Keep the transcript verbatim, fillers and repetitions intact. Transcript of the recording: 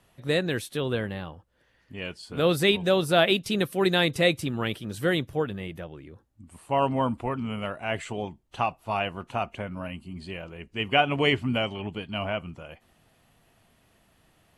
then, they're still there now. Yeah, it's uh, those eight, those uh, eighteen to forty-nine tag team rankings very important in A E W. Far more important than their actual top five or top ten rankings. Yeah, they've they've gotten away from that a little bit now, haven't they?